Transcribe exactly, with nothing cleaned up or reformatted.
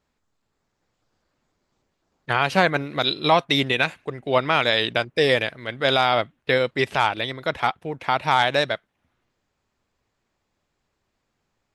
อ่าใช่มันมันล่อตีนเดียนะกวนๆมากเลยไอ้ดันเต้เนี่ยเหมือนเวลาแบบเจอปีศาจอะไรเงี้ยมันก็ท้าพูดท้าทายได้แบบ